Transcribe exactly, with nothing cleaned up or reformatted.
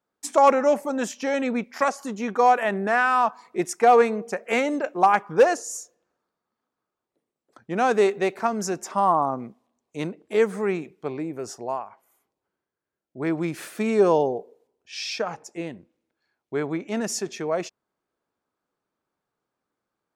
started off on this journey, we trusted you, God, and now it's going to end like this. You know, there, there comes a time in every believer's life where we feel shut in, where we're in a situation